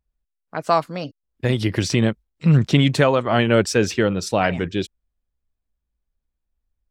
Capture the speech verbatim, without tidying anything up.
That's all for me. Thank you, Christina. Can you tell, I know it says here on the slide, yeah. but just